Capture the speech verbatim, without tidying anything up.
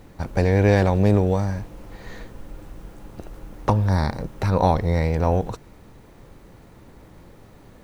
ไปเรื่อยๆเราไม่รู้ว่าต้องหาทางออกยังไงแล้ว